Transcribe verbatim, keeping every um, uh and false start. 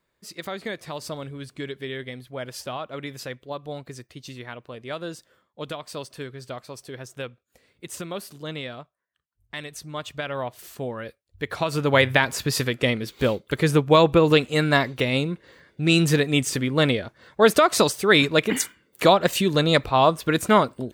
If I was going to tell someone who was good at video games where to start, I would either say Bloodborne because it teaches you how to play the others, or Dark Souls two because Dark Souls two has the... It's the most linear, and it's much better off for it because of the way that specific game is built. Because the world building in that game means that it needs to be linear. Whereas Dark Souls three, like, it's got a few linear paths, but it's not